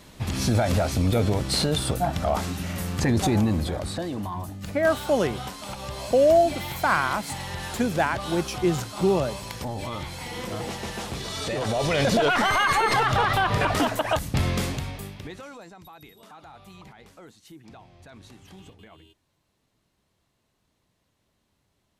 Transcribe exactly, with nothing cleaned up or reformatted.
示范一下什么叫做吃笋，好吧？这个最嫩的最好吃。真的有毛。Carefully hold fast to that which is good. 哦，嗯，有毛不能吃。每周日晚上八点，八大第一台二十七频道，詹姆士出手料理。